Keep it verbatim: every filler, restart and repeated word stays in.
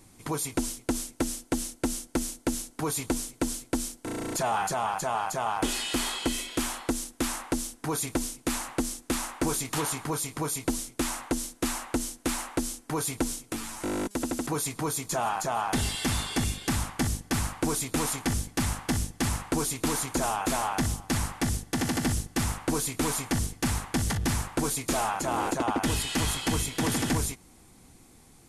Pussy, pussy, ta ta ta ta. Pussy, pussy, pussy, pussy, pussy, pussy, pussy, pussy, ta ta. Pussy, pussy, pussy, pussy, ta ta. Pussy, pussy, pussy, ta ta ta. Pussy, pussy, pussy, pussy, pussy.